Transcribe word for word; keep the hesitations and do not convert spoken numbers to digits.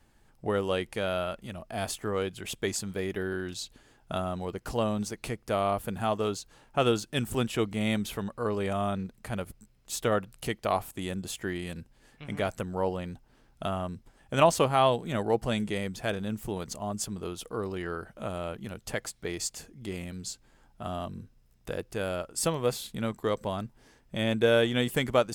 where like uh, you know, asteroids or Space Invaders, um, or the Clones that kicked off, and how those how those influential games from early on kind of started kicked off the industry and, mm-hmm. and got them rolling. Um, and then also how, you know, role-playing games had an influence on some of those earlier, uh, you know, text-based games um, that uh, some of us, you know, grew up on. And, uh, you know, you think about the